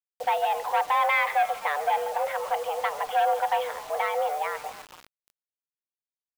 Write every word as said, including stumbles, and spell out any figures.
ใจเย็นควอเตอร์หน้าคืออีกสามเดือนมันต้องทำคอนเทนต์ต่างประเทศมันก็ไปหากูได้ไม่เห็นยากเลย